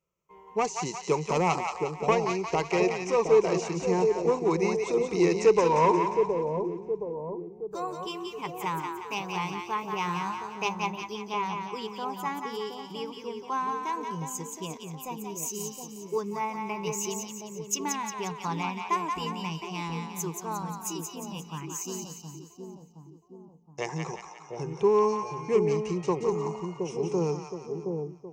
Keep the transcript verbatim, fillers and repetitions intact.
我是中达仔，欢迎大家做伙来收听阮为你准备的节目哦。古今合作，台湾歌谣，台湾的音乐为古早味流行歌讲演出现，在于是温暖咱的心。即马就互咱斗阵来听自古至今的歌诗。哎，很口，很多乐迷听众啊，除了